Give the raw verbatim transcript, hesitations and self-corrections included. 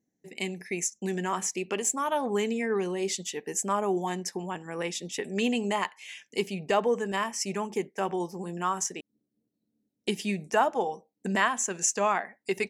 increased luminosity, but it's not a linear relationship. It's not a one-to-one relationship, meaning that if you double the mass, you don't get double the luminosity. If you double the mass of a star, if it